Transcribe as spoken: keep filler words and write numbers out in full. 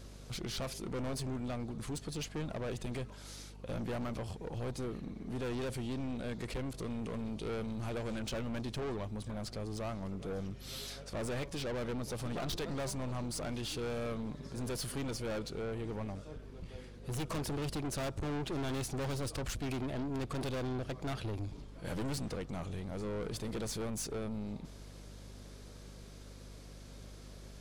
schafft es über neunzig Minuten lang guten Fußball zu spielen, aber ich denke, äh, wir haben einfach heute wieder jeder für jeden äh, gekämpft und, und ähm, halt auch in entscheidenden Moment die Tore gemacht, muss man ganz klar so sagen. Und ähm, es war sehr hektisch, aber wir haben uns davon nicht anstecken lassen und haben es eigentlich, äh, wir sind sehr zufrieden, dass wir halt äh, hier gewonnen haben. Der Sieg kommt zum richtigen Zeitpunkt. In der nächsten Woche ist das Topspiel gegen Emden. Ihr könnt ihr dann direkt nachlegen? Ja, wir müssen direkt nachlegen. Also ich denke, dass wir uns ähm,